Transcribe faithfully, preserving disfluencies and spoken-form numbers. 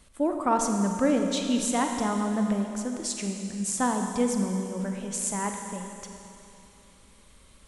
Before crossing the bridge, he sat down on the banks of the stream and sighed dismally over his sad fate.